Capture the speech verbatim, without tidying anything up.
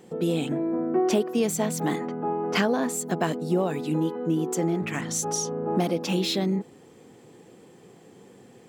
being. Take the assessment. Tell us about your unique needs and interests. Meditation,